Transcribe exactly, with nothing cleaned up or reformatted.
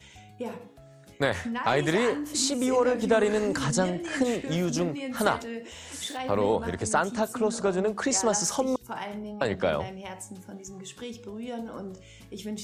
네, 아이들이 십이월을 기다리는 가장 큰 이유 중 하나, 바로 이렇게 산타클로스가 주는 크리스마스 선물 아닐까요?